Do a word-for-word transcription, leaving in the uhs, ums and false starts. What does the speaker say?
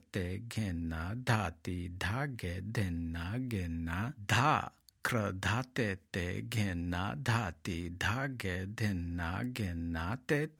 te, gena, dhati, dhage, dhena, gena, dha. Kra, dhate, te, gena, dhati, dhage, dhena, gena, te,